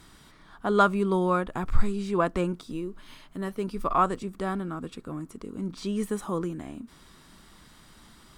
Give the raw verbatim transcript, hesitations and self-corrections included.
I love you, Lord. I praise you. I thank you. And I thank you for all that you've done and all that you're going to do. In Jesus' holy name.